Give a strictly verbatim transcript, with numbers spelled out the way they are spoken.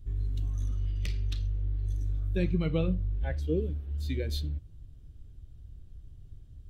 Thank you, my brother. Absolutely. See you guys soon.